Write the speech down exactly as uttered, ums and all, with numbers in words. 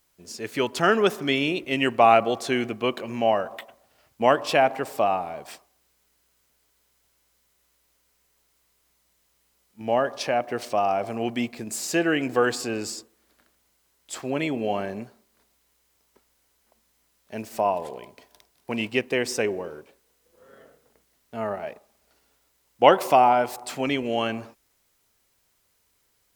If you'll turn with me in your Bible to the book of Mark, Mark chapter five. Mark chapter five, and we'll be considering verses twenty-one and following. When you get there, say word. All right. Mark five, twenty-one.